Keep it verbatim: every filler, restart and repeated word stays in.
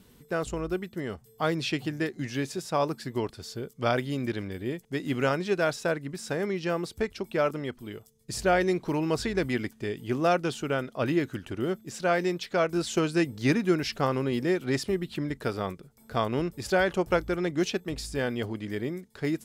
sonra da bitmiyor. Aynı şekilde ücretsiz sağlık sigortası, vergi indirimleri ve İbranice dersler gibi sayamayacağımız pek çok yardım yapılıyor. İsrail'in kurulmasıyla birlikte yıllardır süren Aliye kültürü, İsrail'in çıkardığı sözde geri dönüş kanunu ile resmi bir kimlik kazandı. Kanun, İsrail topraklarına göç etmek isteyen Yahudilerin kayıt